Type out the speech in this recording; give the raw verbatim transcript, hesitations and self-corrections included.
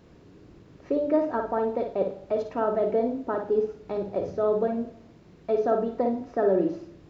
fingers are pointed at extravagant parties and exorbitant salaries